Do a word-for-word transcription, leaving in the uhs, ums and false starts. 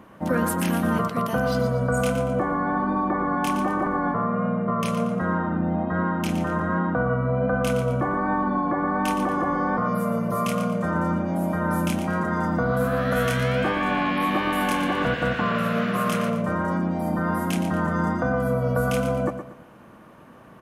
Bros Family Productions.